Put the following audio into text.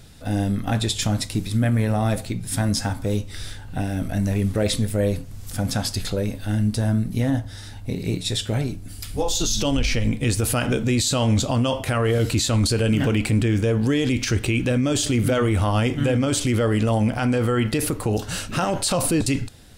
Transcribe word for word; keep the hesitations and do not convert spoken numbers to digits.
Um, I just tried to keep his memory alive, keep the fans happy, um, and they embraced me very fantastically, and um, yeah, it, it's just great. What's astonishing is the fact that these songs are not karaoke songs that anybody no. can do. They're really tricky, they're mostly very high, mm. they're mostly very long, and they're very difficult. How tough is it